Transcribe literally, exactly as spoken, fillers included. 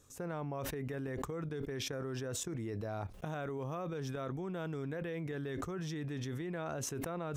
سنا مافی گل کرد پیش روژا سوریه ده. هر وها بجداربونا نونرین گل کرد جید جوینا استانا